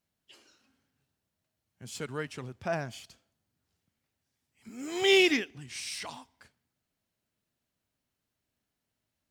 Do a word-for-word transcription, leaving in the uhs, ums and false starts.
and said Rachel had passed. Immediately shock.